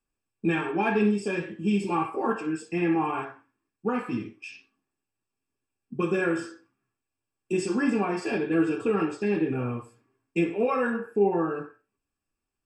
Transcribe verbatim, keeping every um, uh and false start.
Now, why didn't he say he's my fortress and my refuge? But there's, it's a reason why he said it. There's a clear understanding of, in order for